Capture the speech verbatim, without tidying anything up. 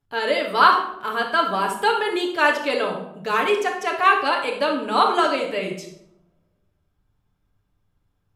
अरे वाह, अहाँ तऽ वास्तवमे नीक काज केलहुँ। गाड़ी चकचका कऽ एकदम नव लगैत अछि।